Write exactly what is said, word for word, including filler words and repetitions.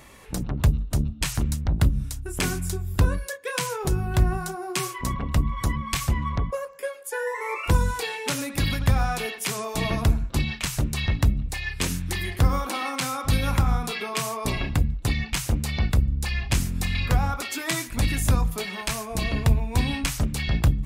There's lots of fun to go around. Welcome to my party. Let me give the guide a tour. Leave your coat hung up behind the door. Grab a drink, make yourself at home.